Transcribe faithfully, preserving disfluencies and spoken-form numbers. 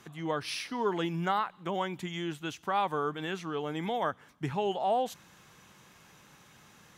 you are surely not going to use this proverb in Israel anymore. Behold, all